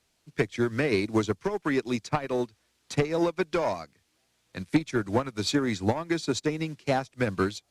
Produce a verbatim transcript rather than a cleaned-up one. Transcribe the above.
picture made was appropriately titled Tale of a Dog and featured one of the series' longest sustaining cast members,